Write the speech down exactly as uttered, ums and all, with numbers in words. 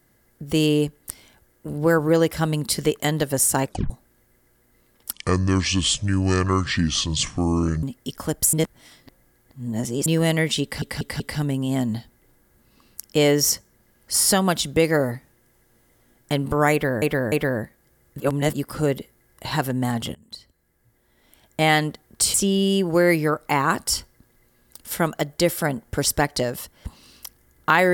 the we're really coming to the end of a cycle. And there's this new energy since we're in eclipse. New energy c- c- coming in is so much bigger and brighter, brighter than you could have imagined. And to see where you're at from a different perspective, I